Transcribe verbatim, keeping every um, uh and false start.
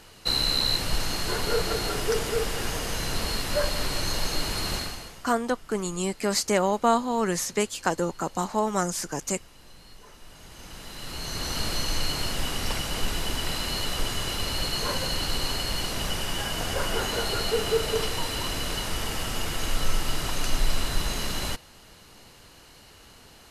カンドックに入居してオーバーホールすべきかどうかパフォーマンスがチェック。